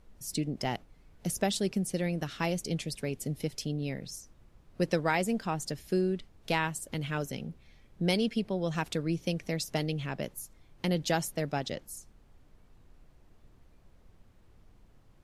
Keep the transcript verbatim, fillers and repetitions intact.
student debt, especially considering the highest interest rates in fifteen years. With the rising cost of food, gas, and housing, many people will have to rethink their spending habits and adjust their budgets.